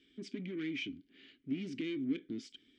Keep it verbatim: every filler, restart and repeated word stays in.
Transfiguration. These gave witness